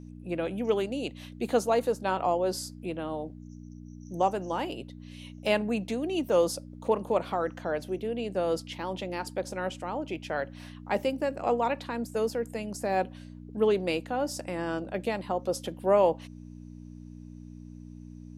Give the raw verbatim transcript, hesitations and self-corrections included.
you know, you really need, because life is not always, you know, love and light. And we do need those quote unquote hard cards. We do need those challenging aspects in our astrology chart. I think that a lot of times those are things that really make us and again help us to grow.